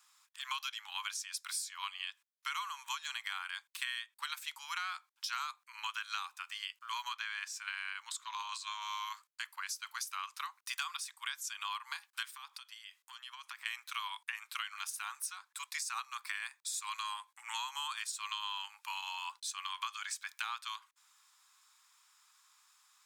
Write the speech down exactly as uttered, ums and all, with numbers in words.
il modo di muoversi, espressioni. Però non voglio negare che quella figura già modellata di l'uomo deve essere muscoloso e questo e quest'altro ti dà una sicurezza enorme del fatto di ogni volta che entro entro in una stanza tutti sanno che sono un uomo e sono un po' sono vado rispettato.